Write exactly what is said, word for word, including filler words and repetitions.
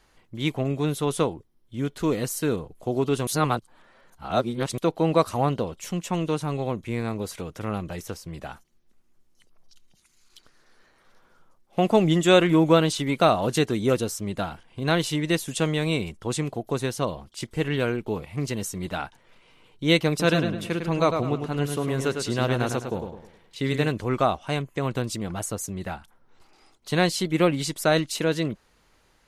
미 공군 소속 유 투 에스 고고도 정상만 수도권과 강원도, 충청도 상공을 비행한 것으로 드러난 바 있었습니다. 홍콩 민주화를 요구하는 시위가 어제도 이어졌습니다. 이날 시위대 수천 명이 도심 곳곳에서 집회를 열고 행진했습니다. 이에 경찰은 최루탄과 고무탄을 쏘면서 진압에 나섰고 시위대는 돌과 화염병을 던지며 맞섰습니다. 지난 십일월 이십사일 치러진